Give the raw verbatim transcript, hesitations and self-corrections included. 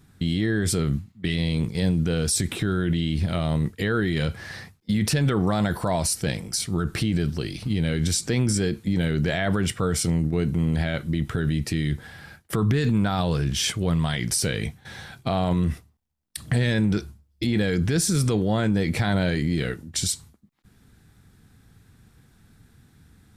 years of being in the security um, area, you tend to run across things repeatedly, you know, just things that, you know, the average person wouldn't have be privy to. Forbidden knowledge, one might say. Um, and, you know, this is the one that kind of, you know, just